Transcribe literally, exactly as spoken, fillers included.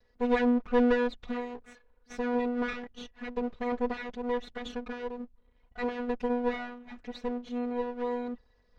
The young primrose plants, sown in March, have been planted out in their special garden, and are looking well after some genial rain.